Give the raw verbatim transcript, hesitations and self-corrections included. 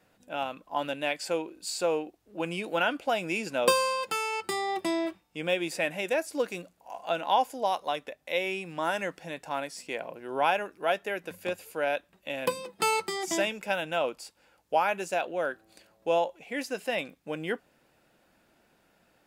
um, on the neck. So so when you when I'm playing these notes, you may be saying, hey, that's looking an awful lot like the A minor pentatonic scale. You're right, right there at the fifth fret and same kind of notes. Why does that work? Well, here's the thing. When you're